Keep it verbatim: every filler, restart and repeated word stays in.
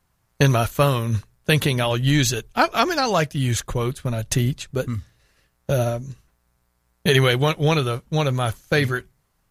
in my phone thinking I'll use it. I, I mean, I like to use quotes when I teach, but um, anyway, one, one of the one of my favorite